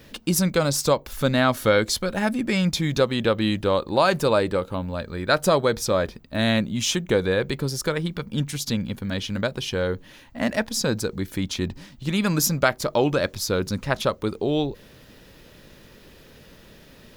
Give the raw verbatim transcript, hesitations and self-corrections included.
Isn't going to stop for now, folks, but have you been to w w w dot live delay dot com lately? That's our website, and you should go there because it's got a heap of interesting information about the show and episodes that we've featured. You can even listen back to older episodes and catch up with all